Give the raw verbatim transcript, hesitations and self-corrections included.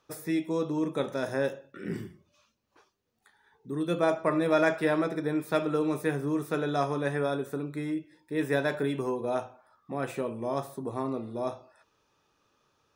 मस्ती को दूर करता है। दुरूद पाक पढ़ने वाला क़यामत के दिन सब लोगों से हुज़ूर सल्लल्लाहु अलैहि वसल्लम की के ज़्यादा करीब होगा। माशाअल्लाह, सुबहान अल्लाह।